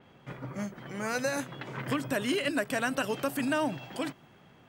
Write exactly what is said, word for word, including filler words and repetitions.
ماذا؟ قلت لي إنك لن تغط في النوم. قلت